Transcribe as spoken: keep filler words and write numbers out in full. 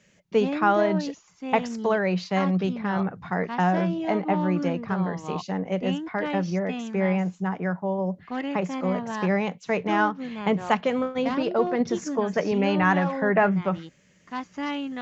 the college exploration become a part of an everyday conversation. It is part of your experience, not your whole high school experience right now. And secondly, be open to schools that you may not have heard of before.